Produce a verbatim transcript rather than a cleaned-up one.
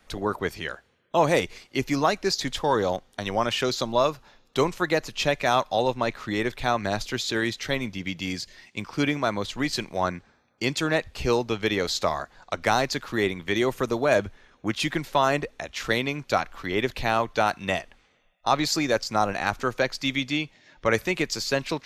to work with here. Oh hey, if you like this tutorial and you want to show some love, don't forget to check out all of my Creative Cow Master Series training D V Ds, including my most recent one, Internet Killed the Video Star, a guide to creating video for the web, which you can find at training dot creative cow dot net. Obviously that's not an After Effects D V D, but I think it's essential